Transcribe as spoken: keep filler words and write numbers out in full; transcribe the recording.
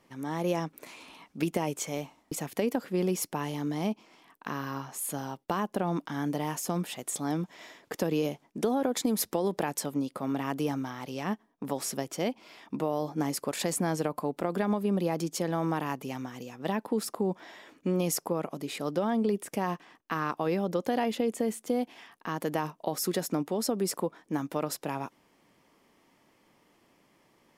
Mária, vitajte. My sa v tejto chvíli spájame a s pátrom Andreasom Šeclem, ktorý je dlhoročným spolupracovníkom Rádia Mária vo svete. Bol najskôr šestnásť rokov programovým riaditeľom Rádia Mária v Rakúsku, neskôr odišiel do Anglicka a o jeho doterajšej ceste a teda o súčasnom pôsobisku nám porozpráva.